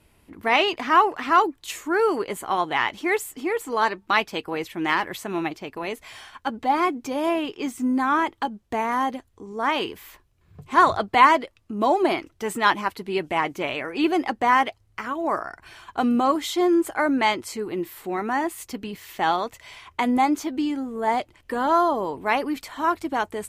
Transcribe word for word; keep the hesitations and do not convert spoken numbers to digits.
Right? How how true is all that? Here's here's a lot of my takeaways from that, or some of my takeaways. A bad day is not a bad life. Hell, a bad moment does not have to be a bad day, or even a bad hour. Emotions are meant to inform us, to be felt, and then to be let go, right? We've talked about this